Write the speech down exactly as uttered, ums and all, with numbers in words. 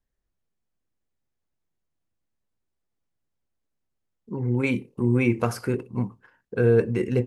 Oui, oui, parce que euh, les